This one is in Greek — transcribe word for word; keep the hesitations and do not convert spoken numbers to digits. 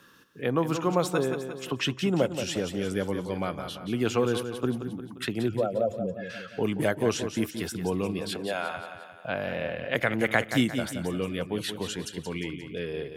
Ενώ βρισκόμαστε στο ξεκίνημα της ουσίας μιας διαβολοβδομάδας. Λίγες ώρες πριν ξεκινήσουμε να γράφουμε, ο Ολυμπιακός ιτήθηκε στην Πολόνια σε μια. Ε, έκανε μια κακή ήττα στην Πολόνια που έχει σηκώσει έτσι και πολύ. Ε,